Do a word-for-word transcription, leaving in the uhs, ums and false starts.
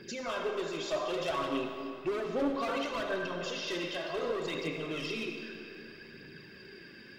تیم مردم زیرساخت‌های جهانی. دوم کاری که باید انجام بشه شرکت‌های حوزه تکنولوژی